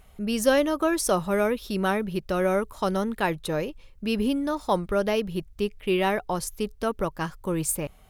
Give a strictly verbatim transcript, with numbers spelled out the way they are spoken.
বিজয়নগৰ চহৰৰ সীমাৰ ভিতৰৰ খননকাৰ্যই বিভিন্ন সম্প্ৰদায় ভিত্তিক ক্ৰীড়াৰ অস্তিত্ব প্ৰকাশ কৰিছে।